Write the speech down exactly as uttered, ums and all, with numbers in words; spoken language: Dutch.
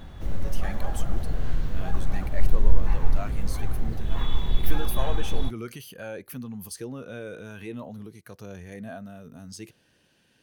Dit ga ik absoluut. Uh, dus ik denk echt wel dat we, dat we daar geen strik voor moeten hebben. Ik vind het vooral een beetje ongelukkig. Uh, ik vind het om verschillende uh, redenen ongelukkig. Ik had uh, Heine en, uh, en zeker